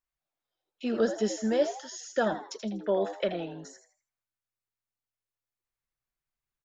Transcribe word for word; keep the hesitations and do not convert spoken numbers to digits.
He was dismissed stumped in both innings.